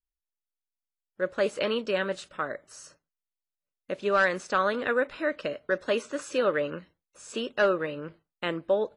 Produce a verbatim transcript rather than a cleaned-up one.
Replace any damaged parts. If you are installing a repair kit, replace the seal ring, seat O-ring, and bolt